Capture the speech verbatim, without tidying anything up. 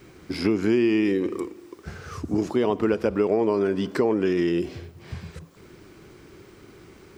Je vais ouvrir un peu la table ronde en indiquant les,